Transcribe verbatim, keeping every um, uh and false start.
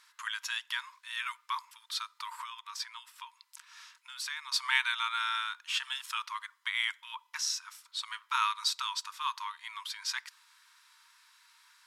Politiken i Europa fortsätter skörda sina offer. Nu senast meddelade kemiföretaget B A S F, som är världens största företag inom sin sektor.